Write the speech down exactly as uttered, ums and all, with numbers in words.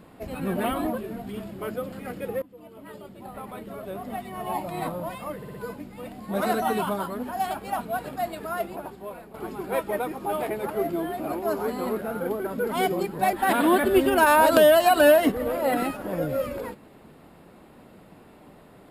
Não vamos? Mas eu não fiz aquele retorno. Mas era que ele vai agora? Olha, tira a foto pra ele vai, viu? É, pode dar pra terreno aqui hoje não. É, tipo, pede pra junto e misturado. É lei, é lei. É.